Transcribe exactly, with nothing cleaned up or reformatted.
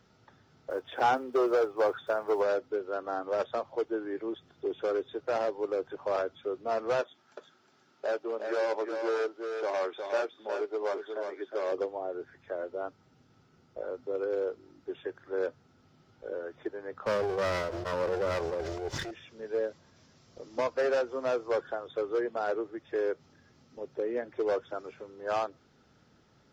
چند دوز از واکسن رو باید بزنن و اصلا خود ویروس دچار چه تحولاتی خواهد شد. من در دنیا حدود چهارصد مورد واکسنی که تا حالا معرفی کردن داره به شکل کلینیکال و موارد اولیه پیش میره. ما غیر از اون از واکسن سازای معروفی که مدعی هم که واکسنشون میان